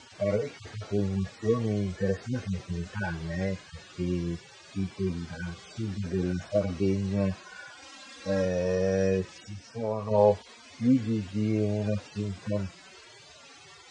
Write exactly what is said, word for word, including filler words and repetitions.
funzioni interessanti in Italia, eh, perché tipo al sud della Sardegna eh, ci sono più di una cinquantina